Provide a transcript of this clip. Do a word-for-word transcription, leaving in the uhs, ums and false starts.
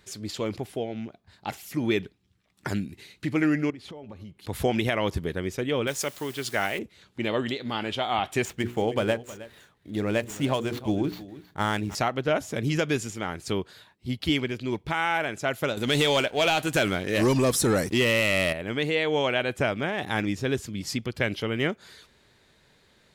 So we saw him perform at Fluid, and people didn't really know the song, but he performed the head out of it. And we said, yo, let's approach this guy. We never really managed an artist before, but let's, you know, let's see how this goes. And he started with us, and he's a businessman. So he came with his notepad and started, fellas, let me hear what, what I have to tell, man. Yeah. Rome loves to write. Yeah, let me hear what I have to tell, man. And we said, listen, we see potential in you.